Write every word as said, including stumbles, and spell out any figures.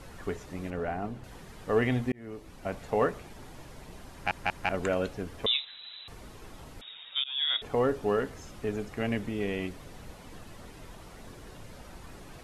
twisting it around. Or we're going to do a torque, a relative torque. Torque works is it's going to be a